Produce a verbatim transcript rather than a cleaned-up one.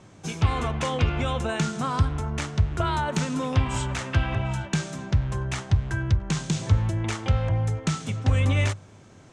I ono południowe ma barwy mórz i płynie